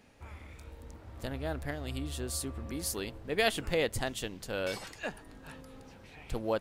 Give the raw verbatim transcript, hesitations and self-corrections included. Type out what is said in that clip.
Then again, apparently he's just super beastly. Maybe I should pay attention to to what